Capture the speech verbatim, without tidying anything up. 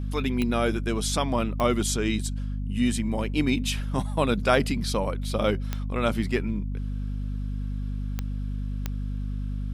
letting me know that there was someone overseas using my image on a dating site. So I don't know if he's getting